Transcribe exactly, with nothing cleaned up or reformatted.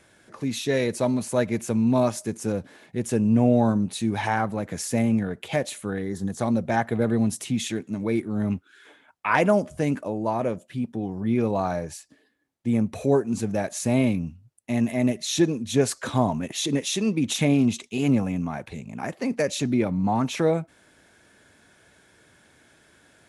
cliche. It's almost like it's a must. It's a it's a norm to have like a saying or a catchphrase, and it's on the back of everyone's t-shirt in the weight room. I don't think a lot of people realize the importance of that saying, and and it shouldn't just come. It shouldn't it shouldn't be changed annually, in my opinion. I think that should be a mantra.